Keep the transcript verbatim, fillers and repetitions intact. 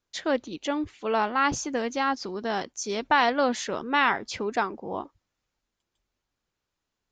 彻底征服了拉希德家族的杰拜勒舍迈尔酋长国。